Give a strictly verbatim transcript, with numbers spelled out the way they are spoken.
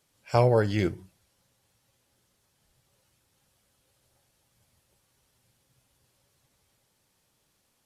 How are you?